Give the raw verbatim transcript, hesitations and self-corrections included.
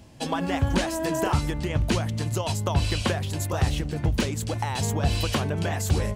On my neck rest and stop your damn questions. All star confession, splash your pimple face with ass sweat for trying to mess with